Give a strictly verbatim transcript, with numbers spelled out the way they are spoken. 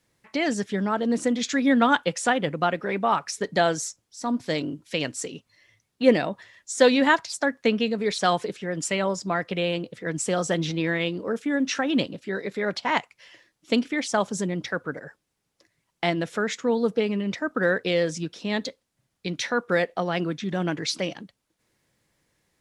is, if you're not in this industry, you're not excited about a gray box that does something fancy, you know? So you have to start thinking of yourself, if you're in sales, marketing, if you're in sales engineering, or if you're in training, if you're, if you're a tech, think of yourself as an interpreter. And the first rule of being an interpreter is you can't interpret a language you don't understand.